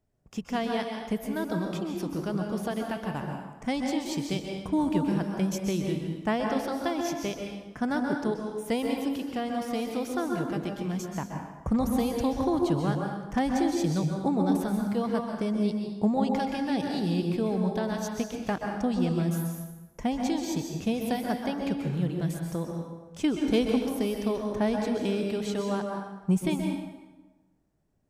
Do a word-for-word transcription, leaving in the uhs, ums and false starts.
機械や鉄などの金属が残されたから耐重して工業が発展している大都市に対して金具と精密機械の製造産業ができました。この製造工場は耐重視の主な産業発展に思いかけないいい影響をもたらしてきたと言えます。耐重視経済発展局によりますと、旧帝国製と耐重営業所はにせん